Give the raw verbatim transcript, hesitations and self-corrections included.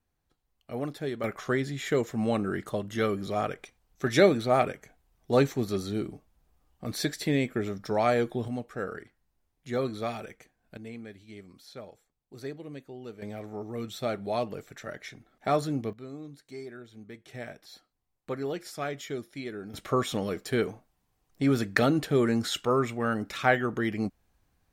I want to tell you about a crazy show from Wondery called Joe Exotic. For Joe Exotic, life was a zoo. On sixteen acres of dry Oklahoma prairie, Joe Exotic, a name that he gave himself, was able to make a living out of a roadside wildlife attraction, housing baboons, gators, and big cats. But he liked sideshow theater in his personal life too. He was a gun-toting, spurs-wearing, tiger-breeding